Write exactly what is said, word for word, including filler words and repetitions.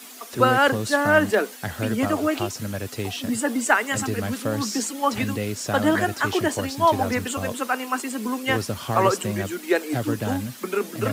Through a close friend, I heard about Vipassana meditation and did my first ten-day silent meditation course in two thousand twelve. It was the hardest thing I've ever done.